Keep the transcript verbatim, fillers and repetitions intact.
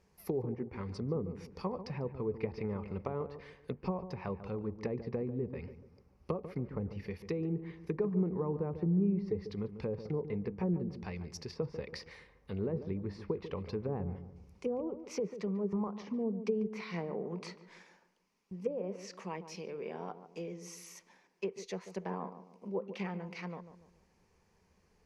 four hundred pounds a month, part to help her with getting out and about, and part to help her with day-to-day living. But from twenty fifteen, the government rolled out a new system of personal independence payments to Sussex, and Leslie was switched onto them. The old system was much more detailed. This criteria is, it's just about what you can and cannot